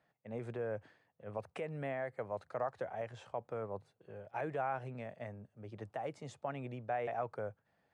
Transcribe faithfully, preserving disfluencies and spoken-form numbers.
En even de uh, wat kenmerken, wat karaktereigenschappen, wat uh, uitdagingen en een beetje de tijdsinspanningen die bij elke